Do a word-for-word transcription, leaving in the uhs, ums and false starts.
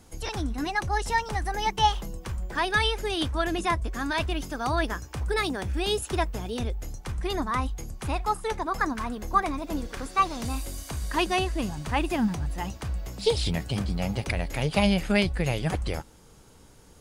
府中ににどめの交渉に臨む予定。海外 エフエー イコールメジャーって考えてる人が多いが、国内の エフエー 意識だってあり得る。クリの場合、成功するかどうかの前に向こうで慣れてみることしたいだよね。海外 エフエー は見返りゼロなのは辛い。紳士の権利なんだから海外 エフエー くらいよってよ。